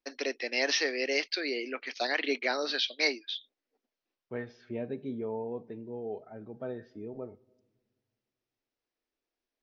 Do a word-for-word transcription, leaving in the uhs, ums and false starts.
entretenerse, ver esto y los que están arriesgándose son ellos. Pues fíjate que yo tengo algo parecido, bueno,